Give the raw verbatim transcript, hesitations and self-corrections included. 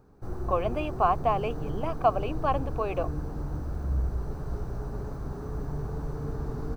குழந்தைய பார்த்தாலே எல்லா கவலையும் பறந்து போயிடும்.